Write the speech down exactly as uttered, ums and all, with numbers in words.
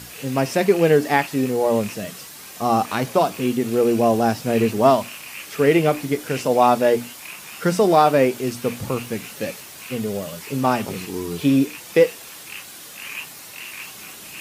And my second winner is actually the New Orleans Saints. Uh, I thought they did really well last night as well. Trading up to get Chris Olave. Chris Olave is the perfect fit in New Orleans, in my opinion. Absolutely. He fit